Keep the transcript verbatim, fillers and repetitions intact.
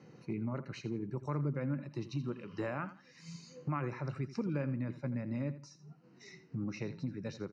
في المركب الشبابي بقرب بعنوان التجديد والإبداع. معرض يحضر فيه ثلة من الفنانات المشاركين في درس